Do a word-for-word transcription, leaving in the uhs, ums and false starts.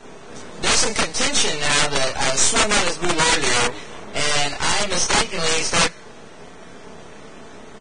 there's some contention now that I was swimming on this blue earlier, and I mistakenly started